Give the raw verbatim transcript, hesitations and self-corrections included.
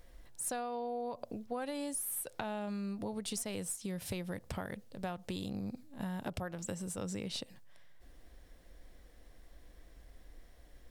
So what is, um, what would you say is your favorite part about being uh, a part of this association?